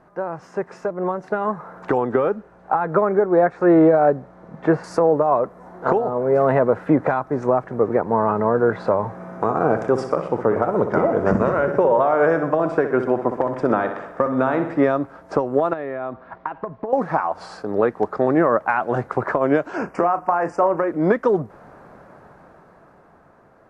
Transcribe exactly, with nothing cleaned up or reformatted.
Uh, six, seven months now. Going good? Uh, going good. We actually uh, just sold out. Cool. Uh, we only have a few copies left, but we got more on order, so. All right, I feel special for you having a copy. Yeah. All right, cool. All right, the Bone Shakers will perform tonight from nine p m till one a m at the Boathouse in Lake Waconia, or at Lake Waconia. Drop by, celebrate Nickel